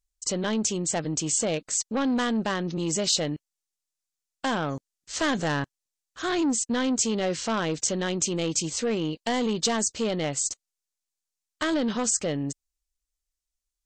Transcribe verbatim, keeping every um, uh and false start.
to nineteen seventy-six, one-man band musician. Earl Feather Hines nineteen oh five to nineteen eighty-three, early jazz pianist. Alan Hoskins